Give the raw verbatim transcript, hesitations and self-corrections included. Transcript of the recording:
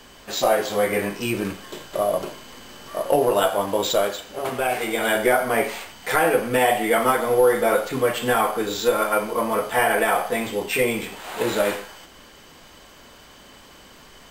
side so I get an even uh, overlap on both sides. I'm back again. I've got my kind of magic. I'm not going to worry about it too much now because uh, I'm, I'm going to pat it out. Things will change as I